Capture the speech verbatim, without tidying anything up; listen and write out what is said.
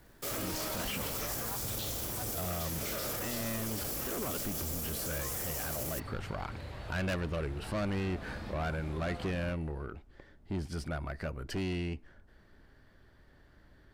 in the special. Um, and there are a lot of people who just say, hey, I don't like Chris Rock. I never thought he was funny, or I didn't like him, or he's just not my cup of tea.